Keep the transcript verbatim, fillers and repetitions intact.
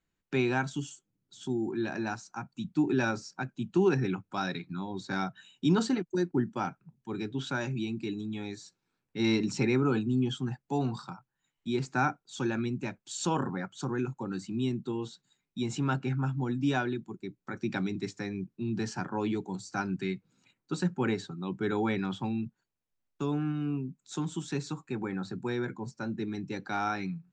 pegar sus, su, la- las aptitu- las actitudes de los padres, ¿no? O sea, y no se le puede culpar, ¿no? Porque tú sabes bien que el niño es, el cerebro del niño es una esponja y esta solamente absorbe, absorbe los conocimientos y encima que es más moldeable porque prácticamente está en un desarrollo constante. Entonces, por eso, ¿no? Pero bueno, son, son, son sucesos que, bueno, se puede ver constantemente acá